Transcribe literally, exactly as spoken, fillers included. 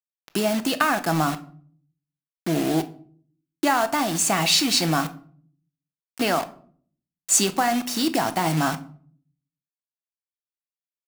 编第二个吗？五，要戴一下试试吗？六，喜欢皮表带吗？